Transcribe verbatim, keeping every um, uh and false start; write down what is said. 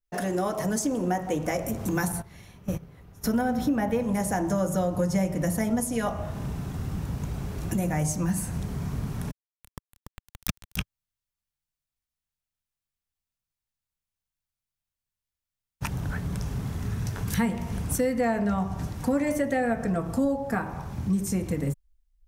来るのを楽しみに待っていたいます。その日まで皆さんどうぞご自愛くださいますようお願いします。はい、それではあの高齢者大学の校歌についてです。